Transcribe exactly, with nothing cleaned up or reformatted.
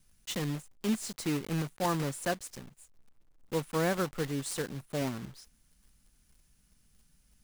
actions institute in the formless substance will forever produce certain forms.